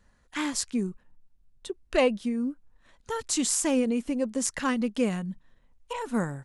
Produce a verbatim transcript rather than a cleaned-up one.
ask you, to beg you, not to say anything of this kind again, ever.